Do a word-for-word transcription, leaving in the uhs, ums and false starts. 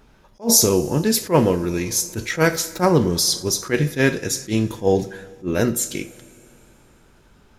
Also, on this promo release, the track's Thalamus was credited as being called Landscape.